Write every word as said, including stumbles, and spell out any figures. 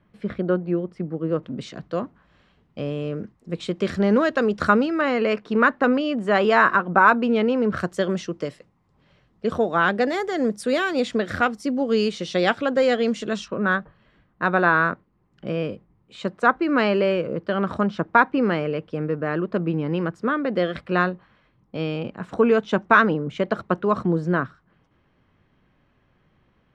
יחידות דיור ציבוריות בשעתו, וכשתכננו את המתחמים האלה, כמעט תמיד זה היה ארבעה בניינים עם חצר משותפת. לכאורה, גן עדן מצוין, יש מרחב ציבורי ששייך לדיירים של השכונה, אבל השצ"פים האלה, יותר נכון שפ"פים האלה, כי הם בבעלות הבניינים עצמם בדרך כלל, הפכו להיות שפ"מים, שטח פתוח מוזנח.